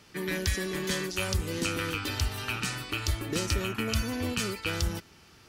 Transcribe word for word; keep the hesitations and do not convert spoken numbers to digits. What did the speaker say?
Blessing in them some hater. Blessing kumuluta.